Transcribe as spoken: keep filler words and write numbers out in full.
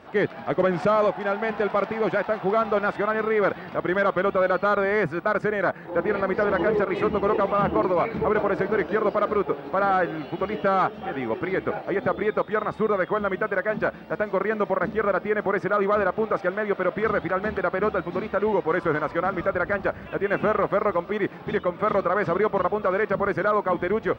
Ha comenzado finalmente el partido, ya están jugando Nacional y River. La primera pelota de la tarde es Darcenera, la tiene en la mitad de la cancha Risotto, coloca para Córdoba, abre por el sector izquierdo para Pruto, para el futbolista, ¿qué digo? Prieto, ahí está Prieto, pierna zurda, dejó en la mitad de la cancha, la están corriendo por la izquierda, la tiene por ese lado y va de la punta hacia el medio, pero pierde finalmente la pelota el futbolista Lugo, por eso es de Nacional, mitad de la cancha, la tiene Ferro, Ferro con Piri, Piri con Ferro otra vez, abrió por la punta derecha por ese lado, Cauteruccio,